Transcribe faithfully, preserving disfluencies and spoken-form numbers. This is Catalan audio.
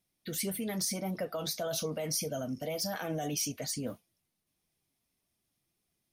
Institució financera en què consta la solvència de l'empresa en la licitació.